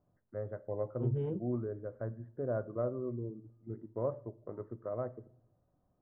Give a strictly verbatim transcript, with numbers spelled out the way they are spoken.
né? Já coloca no Uhum. cooler, já sai desesperado. Lá no, no, no, em Boston, quando eu fui pra lá, que eu